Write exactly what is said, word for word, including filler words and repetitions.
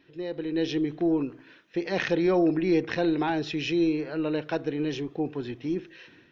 اللي ينجم يكون في اخر يوم ليه دخل مع ان سي جي الله لا يقدر ينجم يكون بوزيتيف.